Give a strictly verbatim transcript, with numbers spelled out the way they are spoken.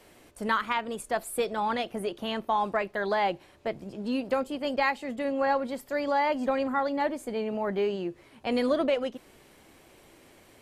to not have any stuff sitting on it because it can fall and break their leg. But you, don't you think Dasher's doing well with just three legs? You don't even hardly notice it anymore, do you? And in a little bit we can